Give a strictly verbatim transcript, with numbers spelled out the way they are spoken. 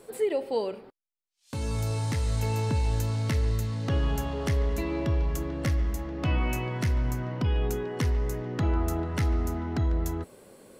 zero four.